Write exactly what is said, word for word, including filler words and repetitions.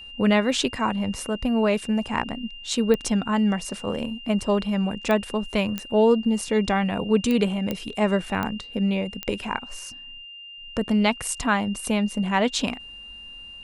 Whenever she caught him slipping away from the cabin, she whipped him unmercifully and told him what dreadful things old Mister D'Arnot would do to him if he ever found him near the big house. But the next time Samson had a chance,